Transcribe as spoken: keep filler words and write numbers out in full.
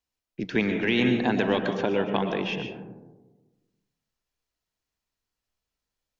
between Green and the Rockefeller Foundation.